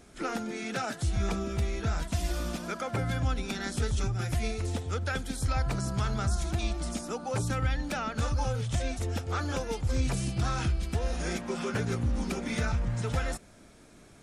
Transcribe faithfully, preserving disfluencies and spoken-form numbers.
Plan without you, without you. Wake up every morning and I stretch up my feet. No time to slack, cause man must to eat. No go surrender, no go retreat. Man no go quit. Ah, hey, go go nigga, no be ya. So when it's